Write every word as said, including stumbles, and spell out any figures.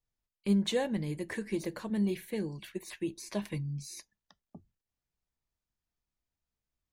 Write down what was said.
In Germany, the cookies are commonly filled with sweet stuffings.